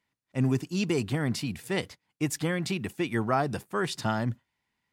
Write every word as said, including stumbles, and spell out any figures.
And with eBay Guaranteed Fit, it's guaranteed to fit your ride the first time,